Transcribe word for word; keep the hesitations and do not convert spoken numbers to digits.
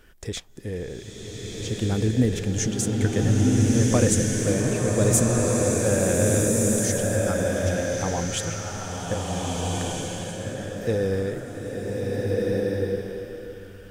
teş, e, şekillendirdiğine ilişkin düşüncesinin kökeni e, Pares'e dayanır ve Pares'in e, düşüncelerinden tamammıştır. E, e,